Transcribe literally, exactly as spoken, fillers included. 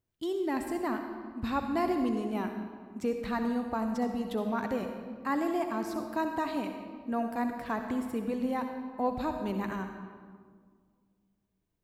ᱤᱧ ᱱᱟᱥᱮᱱᱟᱜ ᱵᱷᱟᱵᱽᱱᱟ ᱨᱮ ᱢᱤᱱᱟᱹᱧᱟ ᱡᱮ ᱛᱷᱟᱹᱱᱤᱭᱚ ᱯᱟᱧᱡᱟᱵᱤ ᱡᱚᱢᱟᱜ ᱨᱮ ᱟᱞᱮ ᱞᱮ ᱟᱥᱚᱜ ᱠᱟᱱ ᱛᱟᱦᱮᱸ ᱱᱚᱝᱠᱟᱱ ᱠᱷᱟᱹᱴᱤ ᱥᱤᱵᱤᱞ ᱨᱮᱭᱟᱜ ᱚᱵᱷᱟᱵᱽ ᱢᱮᱱᱟᱜᱼᱟ ᱾